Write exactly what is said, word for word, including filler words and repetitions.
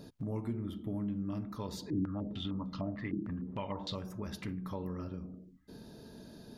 Morgan was born in Mancos in Montezuma County in far southwestern Colorado.